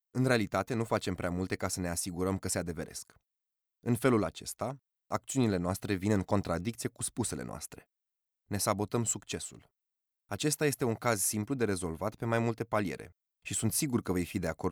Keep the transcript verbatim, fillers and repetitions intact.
În realitate, nu facem prea multe ca să ne asigurăm că se adeveresc. În felul acesta, acțiunile noastre vin în contradicție cu spusele noastre. Ne sabotăm succesul. Acesta este un caz simplu de rezolvat pe mai multe paliere și sunt sigur că vei fi de acord